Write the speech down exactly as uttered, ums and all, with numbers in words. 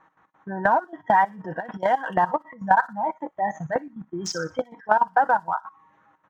Le Landtag de Bavière la refusa mais accepta sa validité sur le territoire bavarois.